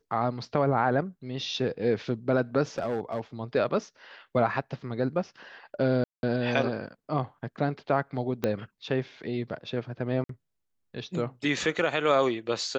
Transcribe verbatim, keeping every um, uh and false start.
على مستوى العالم، مش آه، في بلد بس او او في منطقة بس، ولا حتى في مجال بس. حلو. اه آه، الكلاينت بتاعك موجود دايما. شايف ايه بقى؟ شايفها تمام؟ قشطة. دي فكرة حلوة قوي، بس